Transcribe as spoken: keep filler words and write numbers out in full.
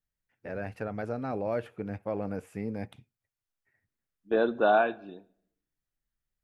Era, a gente era mais analógico, né? Falando assim, né? Verdade.